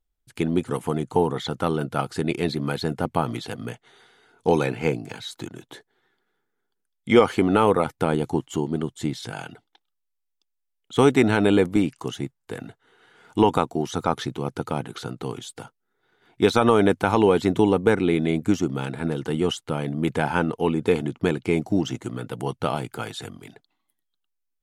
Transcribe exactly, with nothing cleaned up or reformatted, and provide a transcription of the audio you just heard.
Kin mikrofoni kourassa tallentaakseni ensimmäisen tapaamisemme. Olen hengästynyt. Joachim naurahtaa ja kutsuu minut sisään. Soitin hänelle viikko sitten, lokakuussa kaksituhattakahdeksantoista, ja sanoin, että haluaisin tulla Berliiniin kysymään häneltä jostain, mitä hän oli tehnyt melkein kuusikymmentä vuotta aikaisemmin.